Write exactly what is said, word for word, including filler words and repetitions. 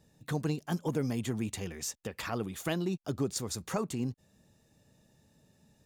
Company and other major retailers. They're calorie friendly, a good source of protein,